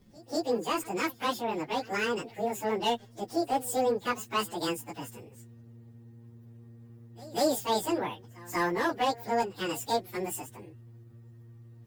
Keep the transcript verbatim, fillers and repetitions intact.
keeping just enough pressure in the brake line and wheel cylinder to keep its sealing cups pressed against the pistons. These face inward, so no brake fluid can escape from the system.